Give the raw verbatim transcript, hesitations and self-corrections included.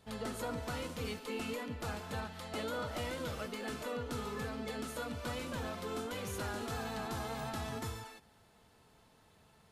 Jangan sampai titi yang patah, elo-elo dirangkul urang, jangan sampai